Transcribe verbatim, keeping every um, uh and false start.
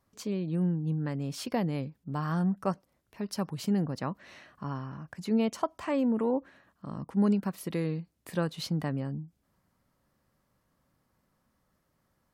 칠육님만의 시간을 마음껏 펼쳐보시는 거죠. 아, 그 중에 첫 타임으로 어, 굿모닝 팝스를 들어주신다면